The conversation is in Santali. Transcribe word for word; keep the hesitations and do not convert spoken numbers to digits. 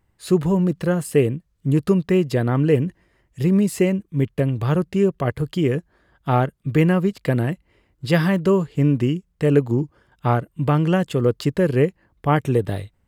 ᱥᱩᱵᱷᱚᱢᱤᱛᱨᱟ ᱥᱮᱱ ᱧᱩᱛᱩᱢᱛᱮ ᱡᱟᱱᱟᱢ ᱞᱮᱱ ᱨᱤᱢᱤ ᱥᱮᱱ ᱢᱤᱫᱴᱟᱝ ᱵᱷᱟᱨᱚᱛᱤᱭᱚ ᱯᱟᱴᱷᱚᱠᱤᱭᱟᱹ ᱟᱨ ᱵᱮᱱᱟᱣᱤᱡ ᱠᱟᱱᱟᱭ, ᱡᱟᱦᱟᱸᱭ ᱫᱚ ᱦᱤᱱᱫᱤ, ᱛᱮᱞᱮᱜᱩ ᱟᱨ ᱵᱟᱝᱞᱟ ᱪᱚᱞᱚᱛ ᱪᱤᱛᱟᱹᱨ ᱨᱮ ᱯᱟᱴᱷ ᱞᱮᱫᱟᱭ ᱾